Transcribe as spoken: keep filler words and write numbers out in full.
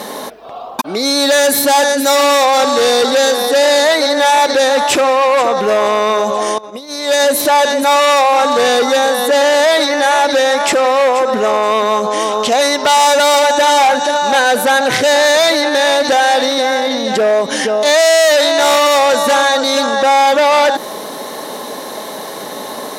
میرسد ناله زینب کبرا، میرسد ناله زینب کبرا، کی برادر نزن خیمه در اینجا، ای نازنین برادر.